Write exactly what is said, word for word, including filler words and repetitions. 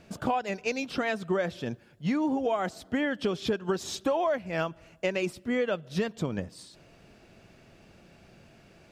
caught in any transgression, you who are spiritual should restore him in a spirit of gentleness.